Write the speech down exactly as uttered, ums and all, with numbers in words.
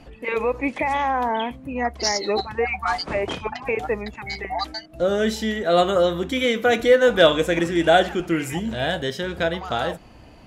Eu vou ficar assim atrás, eu vou fazer igual a Pet, vou morrer também se eu puder. Oxi, ela não. O que que é? Pra que, né, Belga? Essa agressividade com o Turzinho? É, deixa o cara em paz.